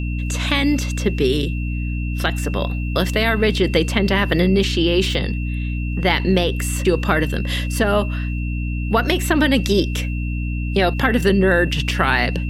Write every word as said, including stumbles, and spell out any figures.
tend to be flexible. Well, if they are rigid, they tend to have an initiation that makes you a part of them. So what makes someone a geek? You know, part of the nerd tribe.